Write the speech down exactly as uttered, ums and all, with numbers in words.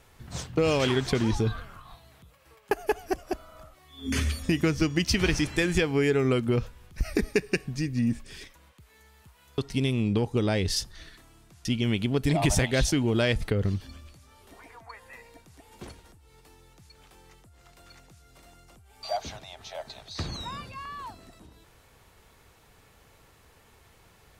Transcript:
Todo valieron chorizo. Y con su bichi persistencia pudieron, loco. G G's. Estos tienen dos Goliaths. Así que mi equipo tiene que sacar su Goliath, cabrón.